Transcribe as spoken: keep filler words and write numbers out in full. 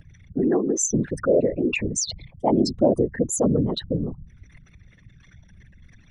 Renaud listened with greater interest than his brother could summon at will.